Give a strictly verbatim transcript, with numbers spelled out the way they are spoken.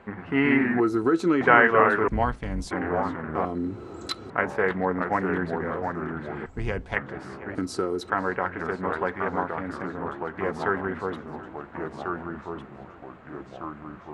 He was originally diagnosed with Marfan syndrome, um, I'd say more than twenty years ago. But he had pectus, and so his primary doctor said most likely he had Marfan syndrome. He had surgery first.